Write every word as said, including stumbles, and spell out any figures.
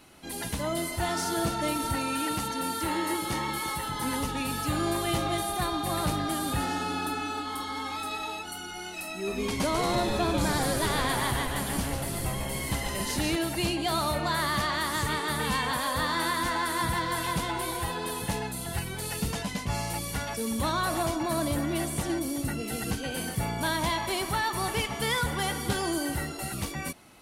Those special things we used to do, you'll be doing with someone new. You'll be gone from my life, and she'll be your wife. Tomorrow morning real soon, yeah, my happy world will be filled with blue.